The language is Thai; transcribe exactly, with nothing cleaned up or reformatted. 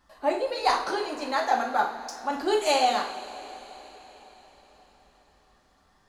เฮ้ยนี่ไม่อยากขึ้นจริงๆนะแต่มันแบบมันขึ้นเองอะ